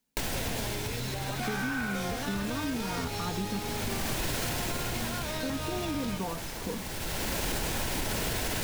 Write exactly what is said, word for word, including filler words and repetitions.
Codino una donna abita alla fine del bosco.